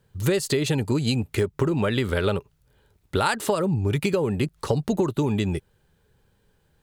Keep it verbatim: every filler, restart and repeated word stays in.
Railway స్టేషన్కు ఇంకెప్పుడూ మళ్ళీ వెళ్ళను. ప్లాట్ఫారం మురికిగా ఉండి, కంపు కొడుతూ ఉండింది.